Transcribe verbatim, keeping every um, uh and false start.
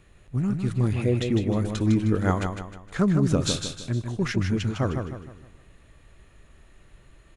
When I give my hand to your wife to lead her out, come with us and caution her to hurry.